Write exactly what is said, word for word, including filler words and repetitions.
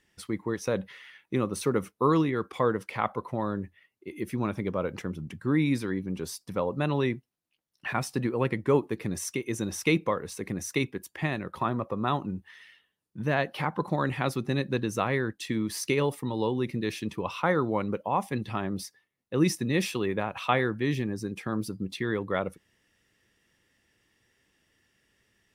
this week where it said, you know, the sort of earlier part of Capricorn, if you want to think about it in terms of degrees or even just developmentally, has to do like a goat that can escape, is an escape artist that can escape its pen or climb up a mountain. That Capricorn has within it the desire to scale from a lowly condition to a higher one, but oftentimes, at least initially, that higher vision is in terms of material gratification.